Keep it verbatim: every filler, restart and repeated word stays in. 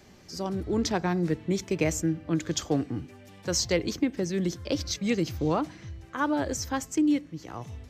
Sonnenuntergang wird nicht gegessen und getrunken. Das stelle ich mir persönlich echt schwierig vor, aber es fasziniert mich auch.